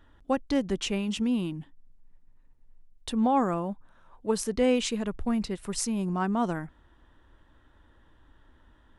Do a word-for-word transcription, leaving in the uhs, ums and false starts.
What did the change mean? Tomorrow was the day she had appointed for seeing my mother.